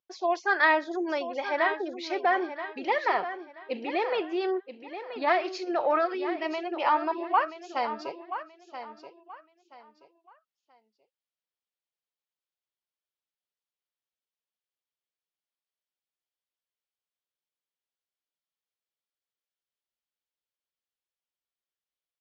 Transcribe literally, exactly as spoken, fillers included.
sorsan Erzurum'la ilgili herhangi bir şey ben bilemem. E bilemediğim yer içinde oralıyım demenin bir anlamı var mı sence? Sence? Sence?